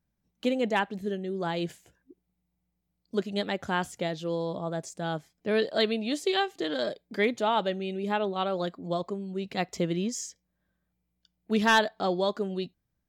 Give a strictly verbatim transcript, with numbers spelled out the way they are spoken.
getting adapted to the new life, looking at my class schedule, all that stuff. There, I mean, U C F did a great job. I mean, we had a lot of like welcome week activities. We had a welcome week